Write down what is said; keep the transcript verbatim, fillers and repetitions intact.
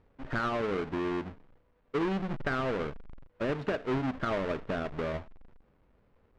power, dude. eighty power. I just got eighty power like that, bro.